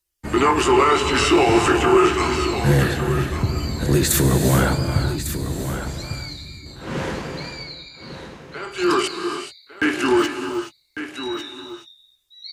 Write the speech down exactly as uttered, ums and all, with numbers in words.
And that was the last you saw of Victor Reznov. Yeah, at least for a while. At least for a while. After yours, after yours, after yours.